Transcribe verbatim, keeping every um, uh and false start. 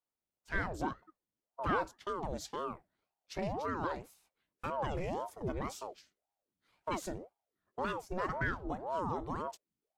Tansy, God's kingdom is here. Change your life and believe in the message. Listen, life is not about what you are going to